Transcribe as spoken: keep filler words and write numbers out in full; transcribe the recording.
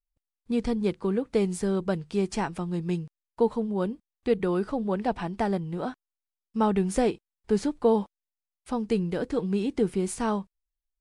Như thân nhiệt cô lúc tên dơ bẩn kia chạm vào người mình, cô không muốn, tuyệt đối không muốn gặp hắn ta lần nữa. Mau đứng dậy, tôi giúp cô. Phong Tình đỡ Thượng Mỹ từ phía sau.